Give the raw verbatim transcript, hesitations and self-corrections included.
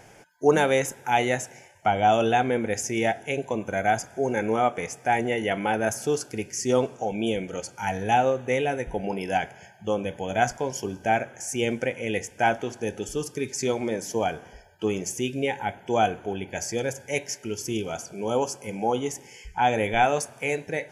Una vez hayas pagado la membresía, encontrarás una nueva pestaña llamada Suscripción o Miembros al lado de la de Comunidad, donde podrás consultar siempre el estatus de tu suscripción mensual, tu insignia actual, publicaciones exclusivas, nuevos emojis agregados, entre